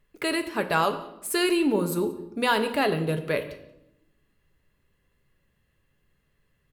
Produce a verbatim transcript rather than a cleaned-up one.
کٔرِتھ ہٹاو سٲری موضوع میانِہ کلینڈر پیٹھ ۔